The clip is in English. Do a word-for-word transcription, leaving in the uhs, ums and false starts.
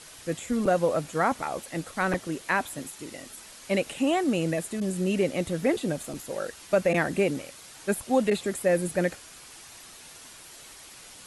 the true level of dropouts and chronically absent students. And it can mean that students need an intervention of some sort, but they aren't getting it. The school district says it's going to